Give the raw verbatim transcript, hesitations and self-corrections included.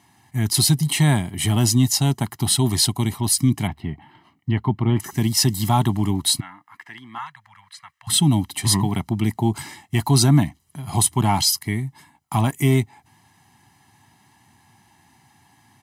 Co se týče železnice, tak to jsou vysokorychlostní trati. Jako projekt, který se dívá do budoucna a který má do budoucna posunout Českou hmm. republiku jako zemi hospodářsky, ale i